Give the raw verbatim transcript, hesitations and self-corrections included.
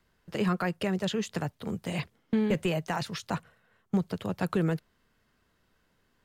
ihan kaikkea, mitä sun ystävät tuntee mm. ja tietää susta. Mutta tuota, kyllä mä